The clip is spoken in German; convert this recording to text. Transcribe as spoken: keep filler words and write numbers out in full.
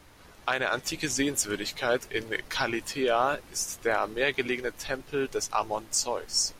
Eine antike Sehenswürdigkeit in Kallithea ist der am Meer gelegene Tempel des Ammon Zeus.